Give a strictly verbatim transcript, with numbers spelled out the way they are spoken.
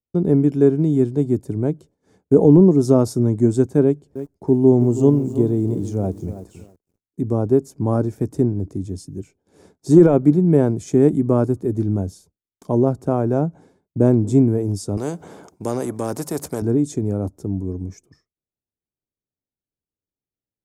emirlerini yerine getirmek ve onun rızasını gözeterek kulluğumuzun gereğini icra etmektir. İbadet, marifetin neticesidir. Zira bilinmeyen şeye ibadet edilmez. Allah Teala, ben cin ve insanı bana ibadet etmeleri için yarattım buyurmuştur.